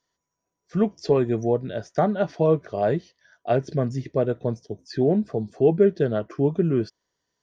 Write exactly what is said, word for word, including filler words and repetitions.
Flugzeuge wurden erst dann erfolgreich, als man sich bei der Konstruktion vom Vorbild der Natur gelöst hat.